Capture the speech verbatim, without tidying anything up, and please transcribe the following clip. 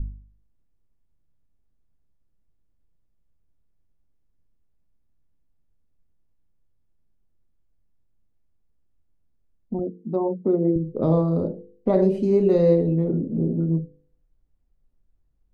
Oui, donc euh, euh, planifier le, le, le,